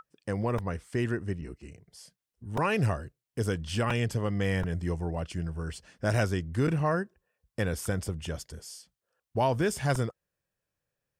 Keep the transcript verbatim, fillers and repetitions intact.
and one of my favorite video games. Reinhardt is a giant of a man in the Overwatch universe that has a good heart and a sense of justice. While this has an